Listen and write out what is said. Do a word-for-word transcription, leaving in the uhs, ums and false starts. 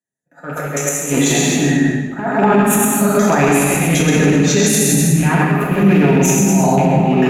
Perfect execution. Clap once, cook twice, enjoy delicious, not the meals all week.